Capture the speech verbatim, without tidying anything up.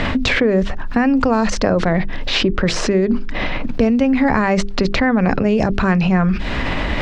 truth unglossed over, she pursued, bending her eyes determinately upon him.